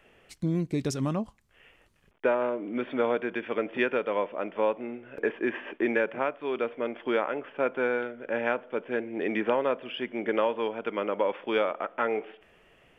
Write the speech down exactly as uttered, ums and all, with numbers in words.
Gilt das immer noch? Da müssen wir heute differenzierter darauf antworten. Es ist in der Tat so, dass man früher Angst hatte, Herzpatienten in die Sauna zu schicken. Genauso hatte man aber auch früher Angst,